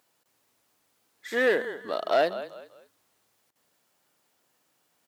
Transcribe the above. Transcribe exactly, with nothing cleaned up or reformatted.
日文